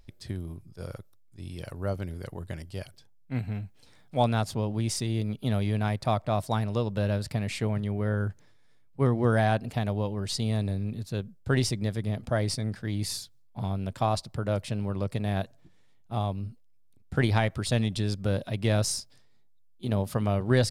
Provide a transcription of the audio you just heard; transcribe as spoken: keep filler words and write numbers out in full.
to the the uh, revenue that we're going to get. Mm-hmm. Well, and that's what we see. And, you know, you and I talked offline a little bit. I was kind of showing you where where we're at and kind of what we're seeing. And it's a pretty significant price increase on the cost of production. We're looking at um, pretty high percentages, but I guess, you know, from a risk